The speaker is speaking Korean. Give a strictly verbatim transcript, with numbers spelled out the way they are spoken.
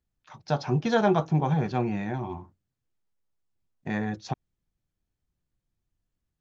각자 장기자랑 같은 거 할 예정이에요. 예, 자-